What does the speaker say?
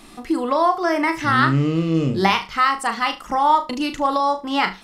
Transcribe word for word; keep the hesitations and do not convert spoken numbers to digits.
ผิวโลกเลยนะคะและถ้าจะให้ครอบพื้นที่ทั่วโลกเนี่ย